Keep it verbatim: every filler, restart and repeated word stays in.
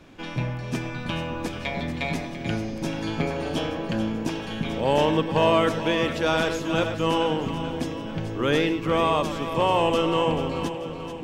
On the park bench I slept on, raindrops are falling on